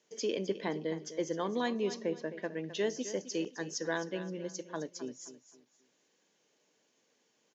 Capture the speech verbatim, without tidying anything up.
City Independent is an online newspaper covering Jersey City and surrounding municipalities.